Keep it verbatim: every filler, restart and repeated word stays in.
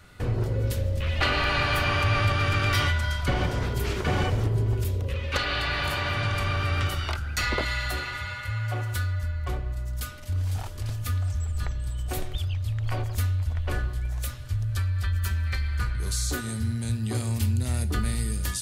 See him in your nightmares.